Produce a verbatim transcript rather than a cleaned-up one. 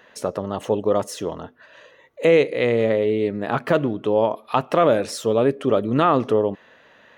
è stata una folgorazione. È, è, è accaduto attraverso la lettura di un altro romanzo